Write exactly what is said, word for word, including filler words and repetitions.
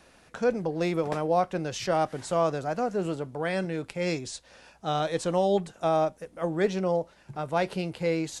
Couldn't believe it when I walked in the shop and saw this. I thought this was a brand new case. Uh, it's an old, uh, original uh, Viking case.